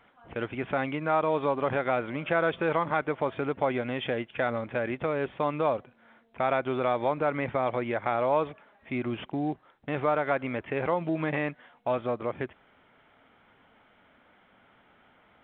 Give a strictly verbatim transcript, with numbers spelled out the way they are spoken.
ترافیک سنگین در آزادراه قزوین کرج تهران حد فاصله پایانه شهید کلانتری تا استاندارد. تردد روان در محورهای هراز، فیروزکوه، محور قدیم تهران بومهن، آزادراه